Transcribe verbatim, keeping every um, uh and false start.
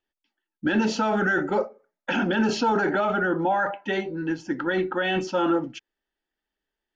Minnesota, Go- Minnesota Governor Mark Dayton is the great-grandson of